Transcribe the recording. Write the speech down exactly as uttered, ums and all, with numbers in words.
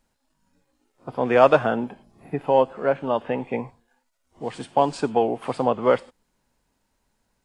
But on the other hand, he thought rational thinking was responsible for some of the worst